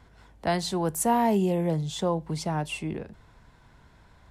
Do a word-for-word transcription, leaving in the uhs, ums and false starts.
但是我再也忍受不下去了。